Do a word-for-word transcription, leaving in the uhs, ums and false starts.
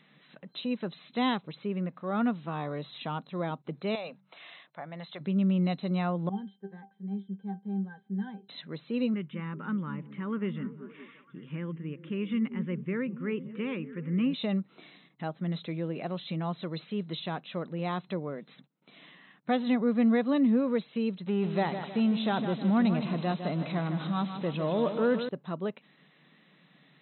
chief of staff receiving the coronavirus shot throughout the day. Prime Minister Benjamin Netanyahu launched the vaccination campaign last night, receiving the jab on live television. He hailed the occasion as a very great day for the nation. Health Minister Yuli Edelstein also received the shot shortly afterwards. President Reuven Rivlin, who received the vaccine shot this morning at Hadassah and Kerem Hospital, urged the public